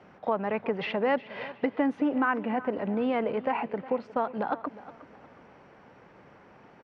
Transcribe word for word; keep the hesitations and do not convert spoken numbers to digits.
ومراكز الشباب بالتنسيق مع الجهات الأمنية لإتاحة الفرصة لأكبر